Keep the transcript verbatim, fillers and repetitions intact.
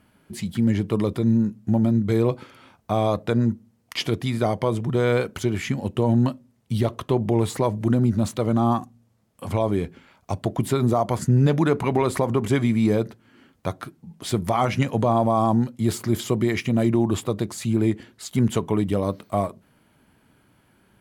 Cítíme, že tohle ten moment byl a ten čtvrtý zápas bude především o tom, jak to Boleslav bude mít nastavená v hlavě. A pokud se ten zápas nebude pro Boleslav dobře vyvíjet, tak se vážně obávám, jestli v sobě ještě najdou dostatek síly s tím cokoliv dělat. A